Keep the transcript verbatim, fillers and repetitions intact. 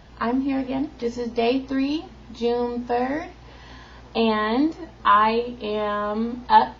I'm here again. This is day three, June third, and I am up